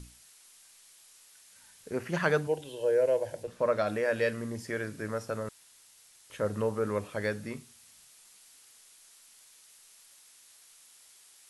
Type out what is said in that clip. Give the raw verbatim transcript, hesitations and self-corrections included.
في حاجات برضو صغيرة بحب اتفرج عليها، اللي هي الميني سيريز دي مثلا، تشيرنوبل والحاجات دي.